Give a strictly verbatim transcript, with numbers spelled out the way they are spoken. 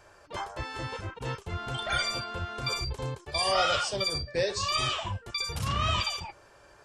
Oh, that son of a bitch.